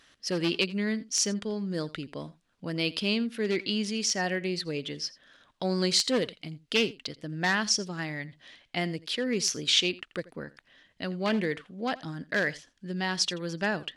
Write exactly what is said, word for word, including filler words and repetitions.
So the ignorant, simple mill people, when they came for their easy Saturday's wages, only stood and gaped at the mass of iron and the curiously shaped brickwork, and wondered what on earth the master was about.